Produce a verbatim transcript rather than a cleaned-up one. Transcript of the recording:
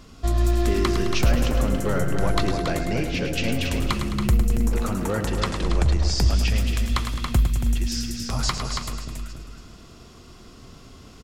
is trying to convert what is by nature changeful, to convert it into what is unchanging. It is impossible.